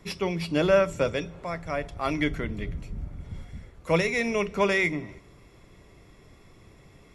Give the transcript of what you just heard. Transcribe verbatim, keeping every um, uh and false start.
Richtung schnelle Verwendbarkeit angekündigt. Kolleginnen und Kollegen,